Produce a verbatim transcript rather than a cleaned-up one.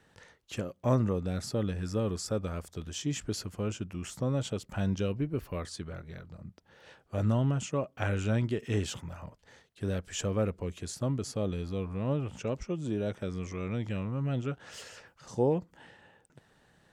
که آن را در سال هزار و صد و هفتاد و شش به سفارش دوستانش از پنجابی به فارسی برگرداند و نامش را ارژنگ عشق نهاد که در پیشاور پاکستان به سال هزار و نه چاپ شد. زیرک از نوشیروان که من منجا. خب